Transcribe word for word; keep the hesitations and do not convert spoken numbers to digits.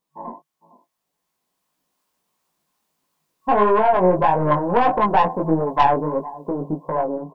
Hello everybody and welcome back to the Advisor with Stacey Corbin.